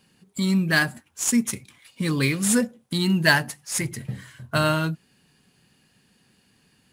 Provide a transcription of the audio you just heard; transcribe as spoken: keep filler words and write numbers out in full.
in that city. He lives in that city. Uh,